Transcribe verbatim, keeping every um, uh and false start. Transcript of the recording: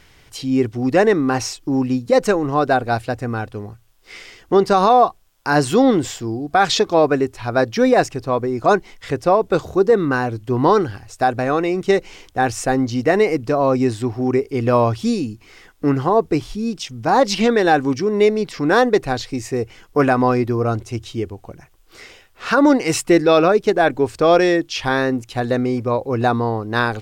تیر بودن مسئولیت اونها در غفلت مردمان. منتها از اون سو بخش قابل توجهی از کتاب ایقان خطاب به خود مردمان هست، در بیان اینکه در سنجیدن ادعای ظهور الهی اونها به هیچ وجه ملل وجود نمیتونن به تشخیص علمای دوران تکیه بکنن. همون استدلال هایی که در گفتار چند کلمه‌ای با علما نقل